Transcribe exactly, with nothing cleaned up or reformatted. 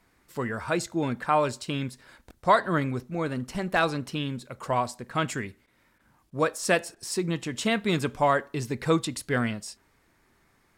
for your high school and college teams, partnering with more than ten thousand teams across the country. What sets Signature Champions apart is the coach experience.